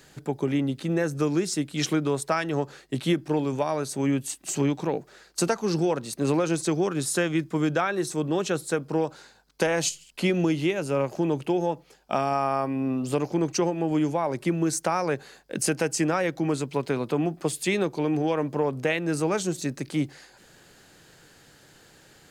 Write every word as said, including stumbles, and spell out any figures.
поколінь, які не здалися, які йшли до останнього, які проливали свою, свою кров. Це також гордість. Незалежність – це гордість, це відповідальність, водночас це про те, ким ми є, за рахунок того, а, за рахунок чого ми воювали, ким ми стали, це та ціна, яку ми заплатили. Тому постійно, коли ми говоримо про День Незалежності, такий